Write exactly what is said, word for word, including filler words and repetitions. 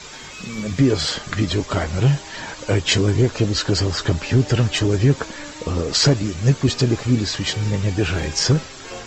без видеокамеры, человек, я бы сказал, с компьютером, человек солидный, пусть Олег Виллисович на меня не обижается,